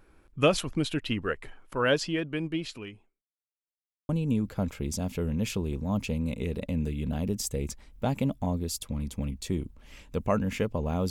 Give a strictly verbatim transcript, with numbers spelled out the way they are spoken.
Thus with Mister Tebrick, for as he had been beastly, twenty new countries after initially launching it in the United States back in August twenty twenty-two. The partnership allows